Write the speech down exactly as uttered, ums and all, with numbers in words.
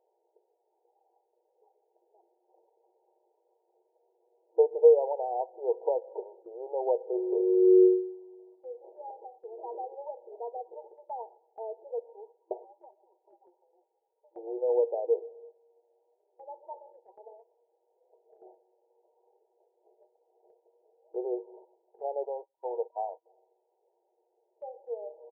So today I want to ask you a question. Do you know what this is? 大家一个问题，大家知不知道呃这个图 Do you know what that is? 大家知道这是什么吗？ It is Canada's coat of arms. 这是